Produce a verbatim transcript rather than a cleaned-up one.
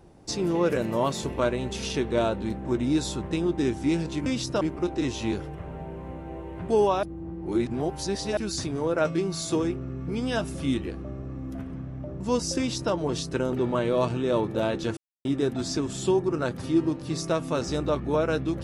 O Senhor é nosso parente chegado e por isso tem o dever de me proteger. Boa. Que o Senhor abençoe, minha filha. Você está mostrando maior lealdade à família do seu sogro naquilo que está fazendo agora do que